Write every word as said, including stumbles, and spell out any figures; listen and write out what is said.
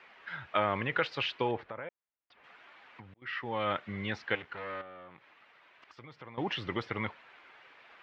А, мне кажется, что вторая вышла несколько, с одной стороны, лучше, с другой стороны